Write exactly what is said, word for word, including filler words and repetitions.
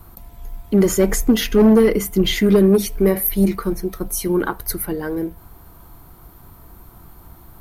In der sechsten Stunde ist den Schülern nicht mehr viel Konzentration abzuverlangen.